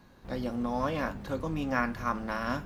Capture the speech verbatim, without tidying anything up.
แต่อย่างน้อยอะเธอก็มีงานทำนะ